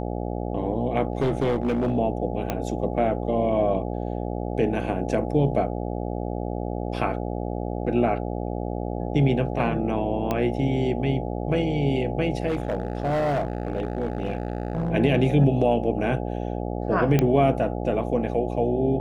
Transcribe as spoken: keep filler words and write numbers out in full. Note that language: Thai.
อ๋อครับคือคือในมุมมองผมอาหารสุขภาพก็เป็นอาหารจำพวกแบบผักเป็นหลักที่มีน้ำตาลน้อยที่ไม่ไม่ไม่ใช่ของทอดอะไรพวกเนี้ยอือันนี้อันนี้คือมุมมมองผมนะผมก็ไม่รู้ค่ะว่าแต่แต่ละคนเนี่ยเขาเขา